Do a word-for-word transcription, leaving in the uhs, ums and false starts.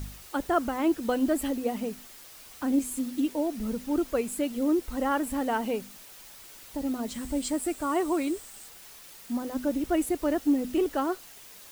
आता बँक बंद झाली आहे आणि सीईओ भरपूर पैसे घेऊन फरार झाला आहे. तर माझ्या पैशाचे काय होईल? मला कधी पैसे परत मिळतील का?